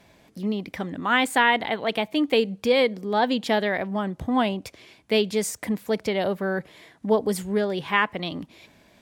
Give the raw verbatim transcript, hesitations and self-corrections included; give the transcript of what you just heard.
You need to come to my side. I, like, I think they did love each other at one point. They just conflicted over what was really happening.